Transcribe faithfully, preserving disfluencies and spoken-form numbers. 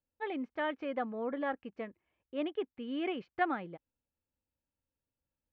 നിങ്ങൾ ഇൻസ്റ്റാൾ ചെയ്ത modular kitchen എനിക്ക് തീരെ ഇഷ്ടമായില്ല.